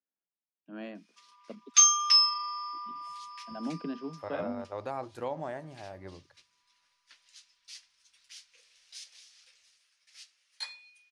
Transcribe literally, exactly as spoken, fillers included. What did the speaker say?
تمام. طب بُص، أنا ممكن أشوف بقى فلو ده على الدراما يعني هيعجبك.